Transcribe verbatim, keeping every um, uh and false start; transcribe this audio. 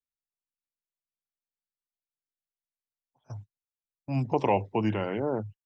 Un po' troppo direi, eh.